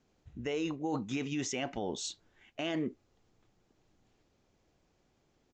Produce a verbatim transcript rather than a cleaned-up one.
They will give you samples. And